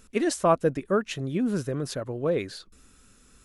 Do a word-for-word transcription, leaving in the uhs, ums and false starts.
It is thought that the urchin uses them in several ways.